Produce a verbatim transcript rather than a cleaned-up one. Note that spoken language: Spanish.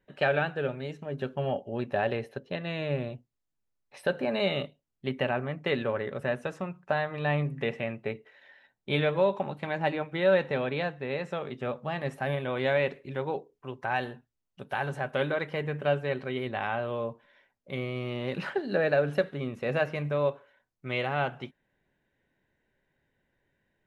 que hablaban de lo mismo y yo como, uy, dale, esto tiene, esto tiene literalmente lore, o sea, esto es un timeline decente. Y luego como que me salió un video de teorías de eso y yo, bueno, está bien, lo voy a ver. Y luego, brutal, brutal, o sea, todo el lore que hay detrás del rey helado, eh, lo de la dulce princesa siendo mera